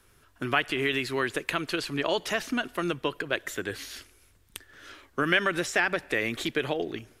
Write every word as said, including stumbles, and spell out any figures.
I invite you to hear these words that come to us from the Old Testament, from the book of Exodus. Remember the Sabbath day and keep it holy.